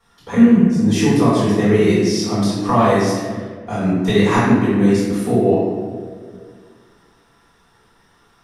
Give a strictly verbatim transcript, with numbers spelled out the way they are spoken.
And the short answer is there is. I'm surprised um, that it hadn't been raised before.